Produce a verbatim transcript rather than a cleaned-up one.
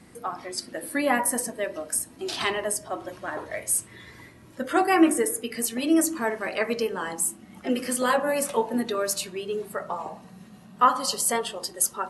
authors for the free access of their books in Canada's public libraries. The program exists because reading is part of our everyday lives and because libraries open the doors to reading for all. Authors are central to this population.